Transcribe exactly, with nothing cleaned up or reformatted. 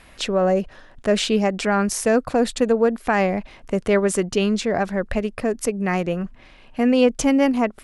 Actually, though she had drawn so close to the wood fire that there was a danger of her petticoats igniting, and the attendant had